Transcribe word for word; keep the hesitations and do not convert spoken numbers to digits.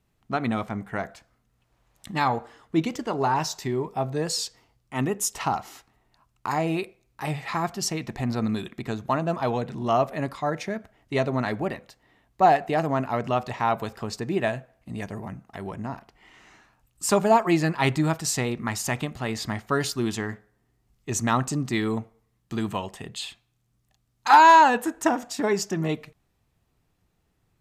Let me know if I'm correct. Now, we get to the last two of this, and it's tough. I I have to say it depends on the mood, because one of them I would love in a car trip, the other one I wouldn't. But the other one I would love to have with Costa Vida, and the other one I would not. So for that reason, I do have to say my second place, my first loser, is Mountain Dew Blue Voltage. Ah, it's a tough choice to make.